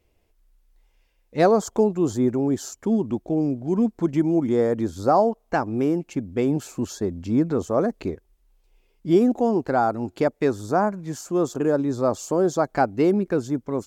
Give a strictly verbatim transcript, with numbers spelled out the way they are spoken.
Elas conduziram um estudo com um grupo de mulheres altamente bem-sucedidas, olha aqui, e encontraram que, apesar de suas realizações acadêmicas e